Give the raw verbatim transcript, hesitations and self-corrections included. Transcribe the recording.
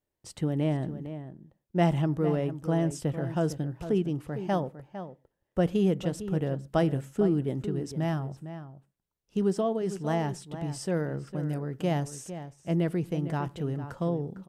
to an end. Madame Brouet glanced at her husband, pleading for help, but he had just put a bite of food into his mouth. He was always last to be served when there were guests, and everything got to him cold.